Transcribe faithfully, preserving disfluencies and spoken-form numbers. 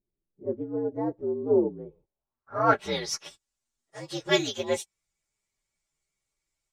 gli avevano dato un nome. Otersk. Anche quelli che non